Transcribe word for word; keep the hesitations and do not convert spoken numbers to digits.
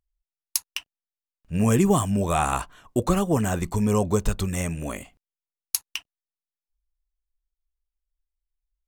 Mweri wa Mũgaa ũkoragwo na thikũ mĩrongo ĩtatũ na ĩmwe.